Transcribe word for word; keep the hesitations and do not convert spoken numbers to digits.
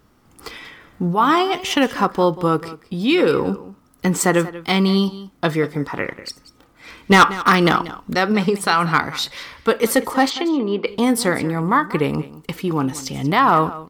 Why should a couple book you instead of any of your competitors? Now, I know that may sound harsh, but it's a question you need to answer in your marketing if you want to stand out